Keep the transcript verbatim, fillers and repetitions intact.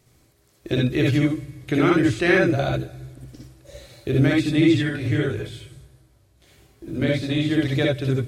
And if you can understand that, it makes it easier to hear this. It makes it easier to get to the